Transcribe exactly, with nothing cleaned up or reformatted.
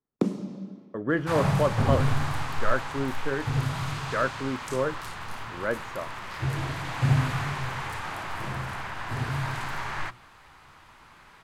Original club colors, dark blue shirt, dark blue shorts, red socks.